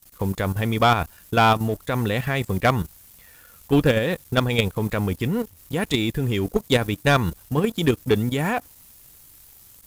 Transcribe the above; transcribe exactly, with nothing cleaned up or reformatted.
không trăm hai mươi ba là một trăm lẻ hai phần trăm. Cụ thể, năm hai nghìn không trăm mười chín, giá trị thương hiệu quốc gia Việt Nam mới chỉ được định giá